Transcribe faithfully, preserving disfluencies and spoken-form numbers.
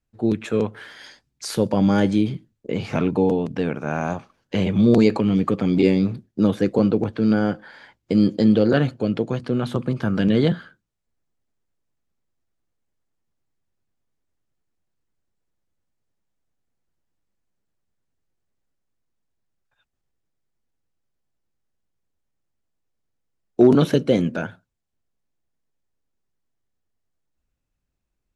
escucho Sopa Maggi, es algo de verdad eh, muy económico también. No sé cuánto cuesta una, en, en dólares, cuánto cuesta una sopa instantánea. Uno setenta.